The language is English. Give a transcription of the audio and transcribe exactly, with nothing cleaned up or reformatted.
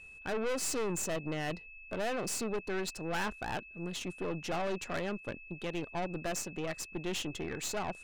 "I will soon," said Ned, "but I don't see what there is to laugh at, unless you feel jolly triumphant in getting all the best of the expedition to yourself."